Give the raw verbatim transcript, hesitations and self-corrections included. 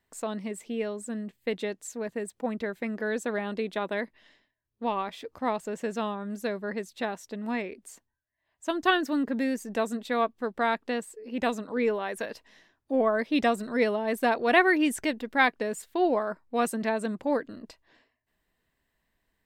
on his heels and fidgets with his pointer fingers around each other. Wash crosses his arms over his chest and waits. Sometimes when Caboose doesn't show up for practice, he doesn't realize it. Or he doesn't realize that whatever he skipped to practice for wasn't as important.